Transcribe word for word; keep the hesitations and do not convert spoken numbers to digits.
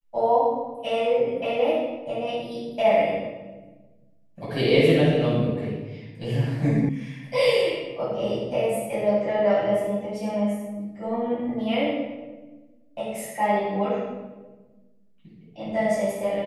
O L L N I R. Ok, ese no es el nombre, ok. El- Ok, es el otro, la, la siguiente opción es Gungnir Excalibur. Entonces te